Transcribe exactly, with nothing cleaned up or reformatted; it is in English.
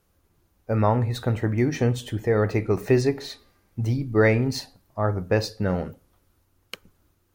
Among his contributions to theoretical physics, D-branes are the best known.